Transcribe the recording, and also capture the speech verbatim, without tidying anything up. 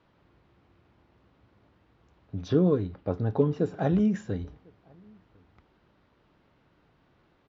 джой познакомься с алисой